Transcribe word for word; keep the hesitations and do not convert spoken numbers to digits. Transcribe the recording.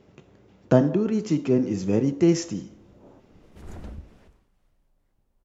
Tandoori Chicken is very tasty